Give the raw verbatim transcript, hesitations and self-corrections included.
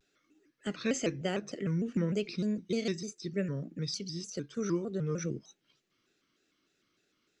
Après cette date, le mouvement décline irrésistiblement mais subsiste toujours de nos jours.